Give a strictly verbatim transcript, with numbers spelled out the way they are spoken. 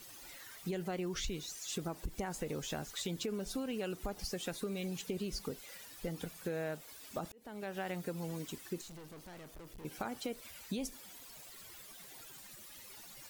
el va reuși și va putea să reușească și în ce măsură el poate să-și asume niște riscuri, pentru că atât angajarea în câmpul muncii cât și dezvoltarea propriei afaceri este